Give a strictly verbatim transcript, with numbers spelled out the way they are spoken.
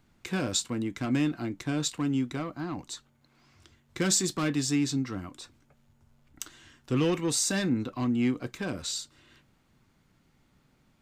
Cursed when you come in and cursed when you go out. Curses by disease and drought. The Lord will send on you a curse.